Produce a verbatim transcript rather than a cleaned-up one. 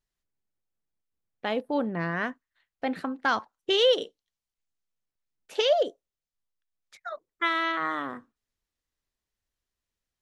ไต้ฝุ่นนะเป็นคำตอบที่ที่ถูกค่ะ